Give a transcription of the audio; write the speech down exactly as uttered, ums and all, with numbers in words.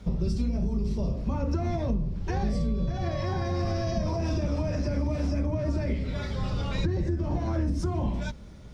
Let's do that who the fuck. My dog! Hey, Let's do that. Hey, hey, hey, wait a second, wait a second, wait a second, wait a second. This is the hardest song.